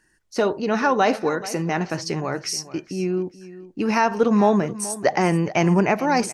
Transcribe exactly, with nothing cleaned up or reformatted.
So, you know, how life works and manifesting works, you you have little moments. And, and whenever I